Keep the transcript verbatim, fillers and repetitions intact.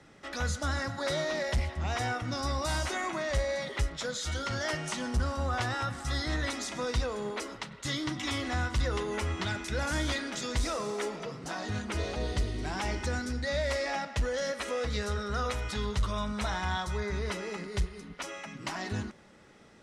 Cause my way, I have no other way. Just to let you know I have feelings for you. Thinking of you, not lying to you. Night and day, night and day I pray for your love to come my way.